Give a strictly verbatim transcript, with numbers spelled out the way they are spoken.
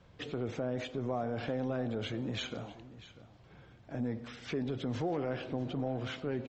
De vijfde waren geen leiders in Israël. En ik vind het een voorrecht om te mogen spreken